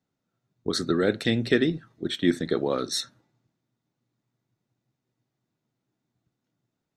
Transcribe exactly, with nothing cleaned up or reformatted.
Was it the Red King, Kitty? Which do you think it was?